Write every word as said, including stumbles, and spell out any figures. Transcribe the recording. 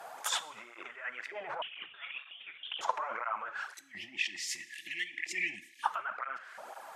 в студии Леонид Велихов. Программы личности. Или не Екатерина, она про...